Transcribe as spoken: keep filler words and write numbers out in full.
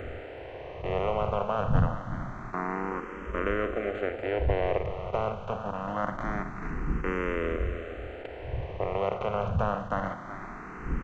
Y es lo más normal, pero no le veo como sentido pagar tanto por un lugar que, eh, por un lugar que no es tan, tan